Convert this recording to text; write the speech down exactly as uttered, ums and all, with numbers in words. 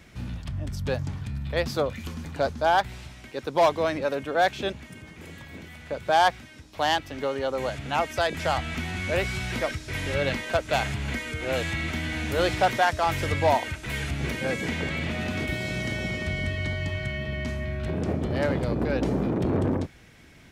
and spin. Okay, so cut back, get the ball going the other direction, cut back, plant, and go the other way. An outside chop. Ready? Go. Good, and cut back. Good. Really cut back onto the ball. Good. There we go, good.